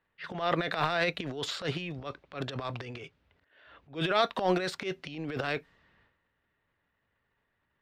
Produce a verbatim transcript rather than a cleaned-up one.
नीतीश कुमार ने कहा है कि वो सही वक्त पर जवाब देंगे। गुजरात कांग्रेस के तीन विधायक